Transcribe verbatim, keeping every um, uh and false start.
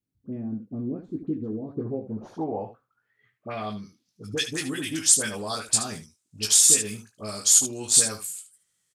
And unless the kids are walking home from school, um, they, they really do spend a lot of time just sitting. Uh, schools have